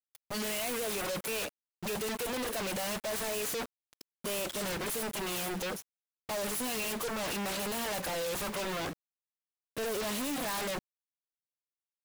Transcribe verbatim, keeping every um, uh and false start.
Ignorancia, yo creo que yo te entiendo porque a mí también me pasa eso de tener presentimientos. A veces me vienen como imágenes a la cabeza, como, pero imágenes reales,